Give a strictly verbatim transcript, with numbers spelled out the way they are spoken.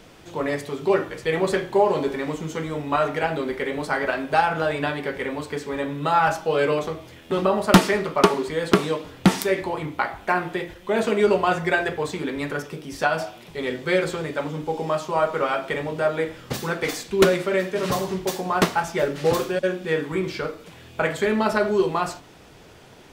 con estos golpes. Tenemos el core, donde tenemos un sonido más grande, donde queremos agrandar la dinámica, queremos que suene más poderoso. Nos vamos al centro para producir el sonido seco, impactante, con el sonido lo más grande posible, mientras que quizás en el verso necesitamos un poco más suave, pero queremos darle una textura diferente. Nos vamos un poco más hacia el borde del, del rimshot para que suene más agudo, más